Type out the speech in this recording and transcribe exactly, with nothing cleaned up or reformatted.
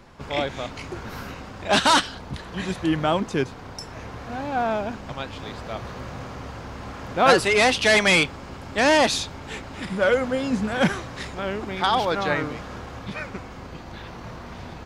Survivor. You just being mounted. Ah. I'm actually stuck. No. That's it, yes, Jamie. Yes. No means no. No means Power, no. Jamie.